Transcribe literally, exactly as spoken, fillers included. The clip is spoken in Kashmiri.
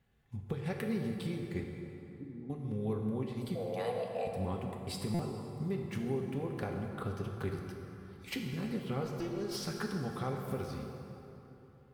بہٕ ہٮ۪کہٕ نہٕ یقیٖن کٔرِتھ میون مول موج ہیٚکہِ میانہِ اعتمادُک استعمال مےٚ جوڑ توڑ کرنہٕ خٲطرٕ کٔرِتھ۔ یہِ چھُ میانہِ رازدٲری ہٕنٛز سخت مخالف ورزی۔